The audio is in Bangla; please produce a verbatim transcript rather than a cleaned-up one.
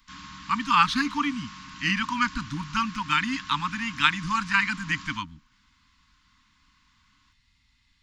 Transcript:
আমি তো আশাই করিনি এইরকম একটা দুর্দান্ত গাড়ি আমাদের এই গাড়ি ধোয়ার জায়গাতে দেখতে পাবো।